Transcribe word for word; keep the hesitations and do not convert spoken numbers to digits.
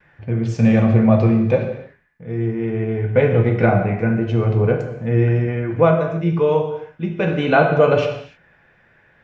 le persone che hanno fermato l'Inter. E Pedro che è grande, grande giocatore. E guarda, ti dico, lì per lì l'arbitro ha lasciato